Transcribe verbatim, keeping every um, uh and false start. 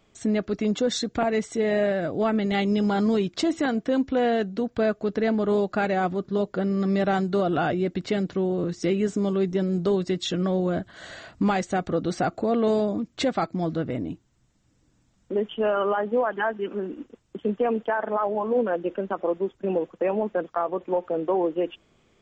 sunt neputincioși și pare-se oameni ai nimănui. Ce se întâmplă după cutremurul care a avut loc în Mirandola, epicentrul seismului din douăzeci și nouă mai s-a produs acolo? Ce fac moldovenii? Deci, la ziua de azi, suntem chiar la o lună de când s-a produs primul cutremur, pentru că a avut loc în douăzeci